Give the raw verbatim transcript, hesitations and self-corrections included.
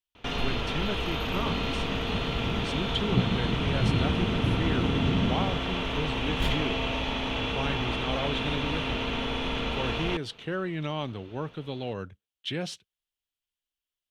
When Timothy comes, see to it that he has nothing to fear while he is with you, implying he's not always going to be with you. For he is carrying on the work of the Lord just